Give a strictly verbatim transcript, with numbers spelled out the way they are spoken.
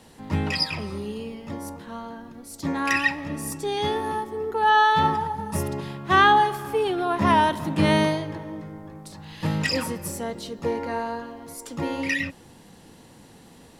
Years passed and I still haven't grasped how I feel or how to forget. Is it such a big ask to be